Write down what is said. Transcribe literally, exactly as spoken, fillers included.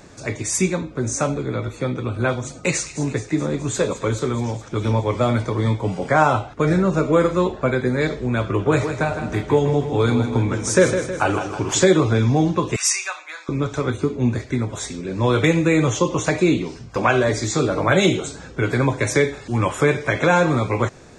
a que sigan pensando que la región de los lagos es un destino de cruceros. Por eso lo, hemos, lo que hemos acordado en esta reunión convocada, ponernos de acuerdo para tener una propuesta de cómo podemos convencer a los cruceros del mundo que sigan viendo en nuestra región un destino posible. No depende de nosotros aquello, tomar la decisión la toman ellos, pero tenemos que hacer una oferta clara, una propuesta